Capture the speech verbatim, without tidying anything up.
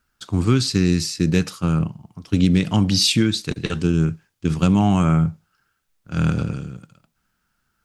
Ce qu'on veut, c'est, c'est d'être, euh, entre guillemets, ambitieux, c'est-à-dire de, de vraiment euh, euh,